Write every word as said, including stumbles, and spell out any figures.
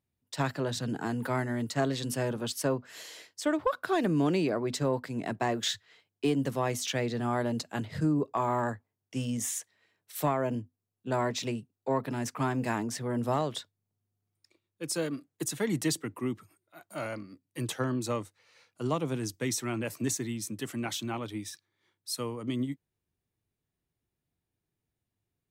tackle it and, and garner intelligence out of it. So sort of what kind of money are we talking about in the vice trade in Ireland, and who are these foreign, largely organised crime gangs who are involved? It's a, it's a fairly disparate group um, in terms of a lot of it is based around ethnicities and different nationalities. So, I mean, you